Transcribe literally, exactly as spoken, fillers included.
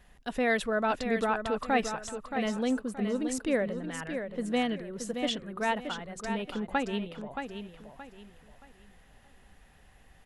Affairs were about Affairs to be brought to a crisis, to a crisis, and as Link was the moving Link spirit the in the matter, his vanity was sufficiently gratified as to make him quite amiable.